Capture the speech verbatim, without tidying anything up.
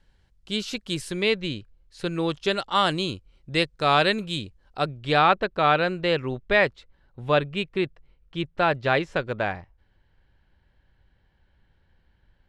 किश किस्में दी सनोचन हानि दे कारण गी अज्ञात कारण दे रूपै च वर्गीकृत कीता जाई सकदा ऐ।